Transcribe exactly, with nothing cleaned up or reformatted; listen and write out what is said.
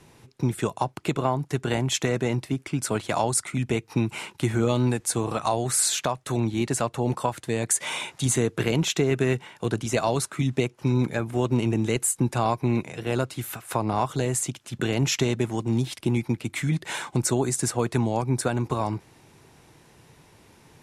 für abgebrannte Brennstäbe entwickelt. Solche Auskühlbecken gehören zur Ausstattung jedes Atomkraftwerks. Diese Brennstäbe oder diese Auskühlbecken wurden in den letzten Tagen relativ vernachlässigt. Die Brennstäbe wurden nicht genügend gekühlt und so ist es heute Morgen zu einem Brand